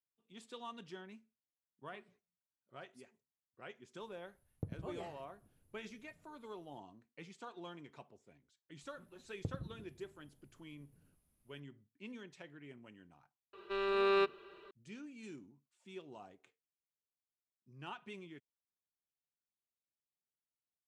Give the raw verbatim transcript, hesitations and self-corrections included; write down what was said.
you're still on the journey, right? Right? Yeah. Right? You're still there, as we oh, yeah. all are. But as you get further along, as you start learning a couple things, you start, let's say you start learning the difference between when you're in your integrity and when you're not. Do you feel like not being in your